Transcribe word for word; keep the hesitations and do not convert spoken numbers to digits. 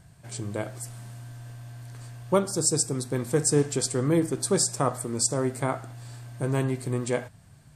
connection depth. Once the system's been fitted, just remove the twist tab from the SteriCap and then you can inject